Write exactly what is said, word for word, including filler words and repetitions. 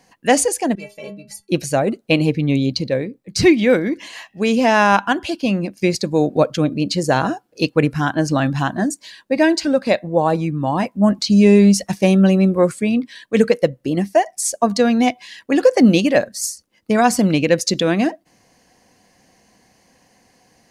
This is going to be a fab episode, and Happy New Year to do to you. We are unpacking, first of all, what joint ventures are, equity partners, loan partners. We're going to look at why you might want to use a family member or friend. We look at the benefits of doing that. We look at the negatives. There are some negatives to doing it.